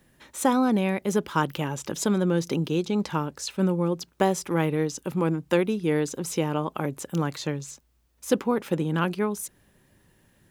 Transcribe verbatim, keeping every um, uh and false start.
Sal on Air is a podcast of some of the most engaging talks from the world's best writers of more than thirty years of Seattle arts and lectures. Support for the inaugural